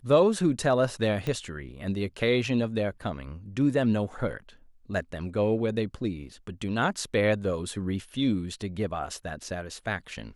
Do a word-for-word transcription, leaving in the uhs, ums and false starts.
Those who tell us their history and the occasion of their coming, do them no hurt. Let them go where they please, but do not spare those who refuse to give us that satisfaction.